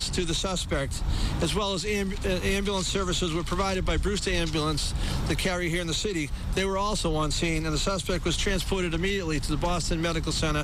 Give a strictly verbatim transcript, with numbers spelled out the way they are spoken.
to the suspect, as well as amb uh, ambulance services were provided by Brewster Ambulance, the carrier here in the city. They were also on scene, and the suspect was transported immediately to the Boston Medical Center